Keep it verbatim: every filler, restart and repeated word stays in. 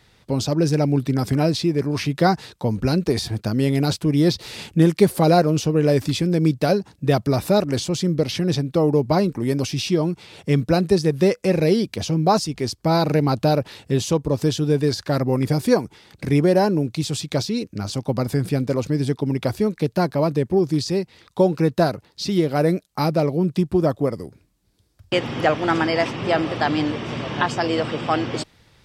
responsables de la multinacional siderúrgica con plantes también en Asturias, nel que falaron sobre la decisión de Mittal de aplazarles sus inversiones en toda Europa, incluyendo Sisión, en plantes de D R I, que son básicas para rematar el so proceso de descarbonización. Rivera non quiso sí casi, na so comparecencia ante los medios de comunicación que está acabando de producirse, concretar si llegaren a algún tipo de acuerdo. De alguna manera, efectivamente, también ha salido Gijón.